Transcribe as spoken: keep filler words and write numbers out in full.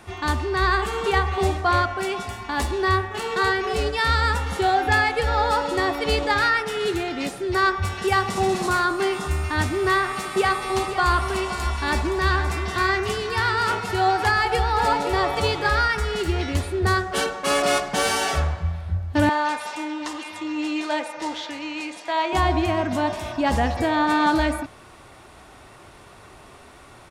Одна я у папы, одна, а меня все зовет на свидание весна. Я у мамы одна, я у папы одна, а меня все зовет на свидание весна. Распустилась пушистая верба, я дождалась